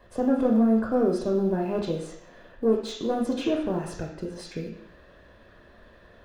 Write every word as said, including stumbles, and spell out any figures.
some of them were enclosed only by hedges, which lends a cheerful aspect to the street.